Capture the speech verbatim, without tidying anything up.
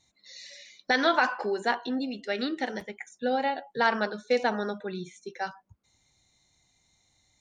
La nuova accusa individua in Internet Explorer l'arma d'offesa monopolistica.